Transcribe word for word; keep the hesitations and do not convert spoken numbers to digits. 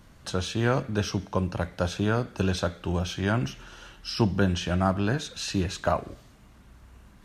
Cessació de subcontractació de les actuacions subvencionables, si escau.